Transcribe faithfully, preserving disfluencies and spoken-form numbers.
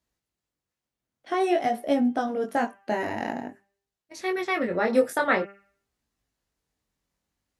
ถ้า ยู เอฟ เอ็ม ต้องรู้จักแต่ ไม่ใช่ ๆ หมายถึงว่ายุคสมัย